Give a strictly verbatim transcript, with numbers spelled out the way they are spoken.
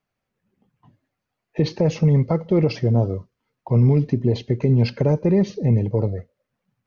Esta es un impacto erosionado, con múltiples pequeños cráteres en el borde.